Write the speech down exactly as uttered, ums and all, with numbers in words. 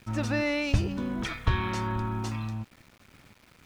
to be.